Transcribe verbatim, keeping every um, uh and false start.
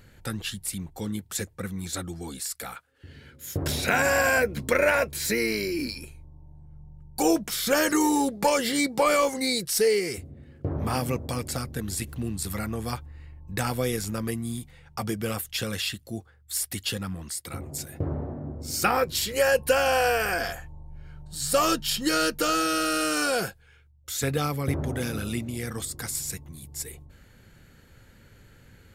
tančícím koni před první řadu vojska. Vpřed, bratři! Kupředu, boží bojovníci! Mávl palcátem Zikmund z Vranova, dávaje znamení, aby byla v čele šiku vztyčena monstrance. Začněte! Začněte! Předávali podél linie rozkaz setníci.